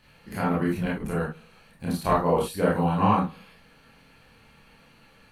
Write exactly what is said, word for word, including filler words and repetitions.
kind of reconnect with her and just talk about what she's got going on.